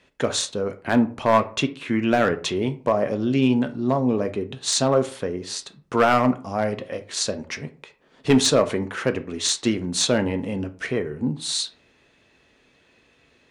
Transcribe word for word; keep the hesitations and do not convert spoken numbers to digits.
gusto, and particularity by a lean, long-legged, sallow-faced, brown-eyed eccentric, himself incredibly Stevensonian in appearance.